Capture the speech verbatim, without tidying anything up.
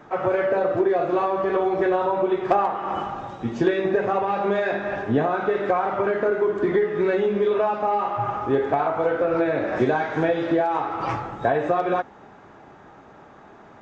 Operator पूरे अजलाओं के लोगों के नामों को लिखा। पिछले इंतखाबात में यहाँ के कारपोरेटर को टिकट नहीं मिल रहा था, ये कारपोरेटर ने ब्लैकमेल किया। कैसा ब्लैक